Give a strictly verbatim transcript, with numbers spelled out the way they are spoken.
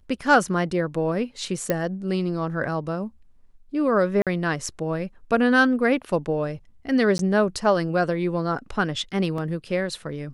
"Because, my dear boy," she said, leaning on her elbow, "you are a very nice boy, but an ungrateful boy, and there is no telling whether you will not punish anyone who cares for you."